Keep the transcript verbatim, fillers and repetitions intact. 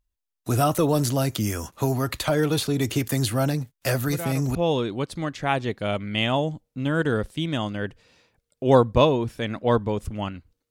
Without the ones like you, who work tirelessly to keep things running, everything... Would... Poll, what's more tragic, a male nerd or a female nerd? Or both, and or both one?